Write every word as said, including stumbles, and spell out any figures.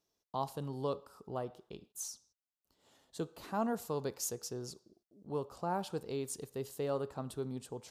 often look like eights. So counterphobic sixes will clash with eights if they fail to come to a mutual